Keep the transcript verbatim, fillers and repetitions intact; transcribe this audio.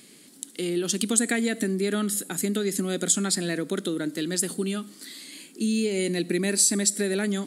Eh, los equipos de calle atendieron a ciento diecinueve personas en el aeropuerto durante el mes de junio y en el primer semestre del año